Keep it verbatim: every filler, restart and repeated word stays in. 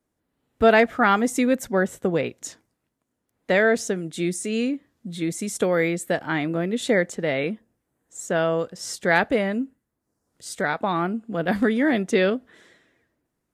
But I promise you it's worth the wait. There are some juicy, juicy stories that I'm going to share today. So strap in, strap on, whatever you're into.